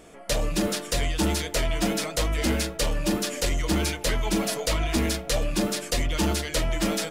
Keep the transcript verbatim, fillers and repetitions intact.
Ella sí que tiene mi planta de él.